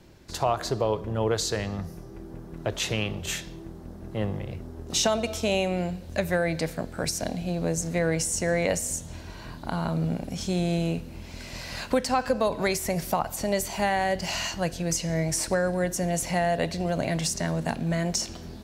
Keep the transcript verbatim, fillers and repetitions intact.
Talks about noticing a change in me. Sean became a very different person. He was very serious. Um, he would talk about racing thoughts in his head, like he was hearing swear words in his head. I didn't really understand what that meant.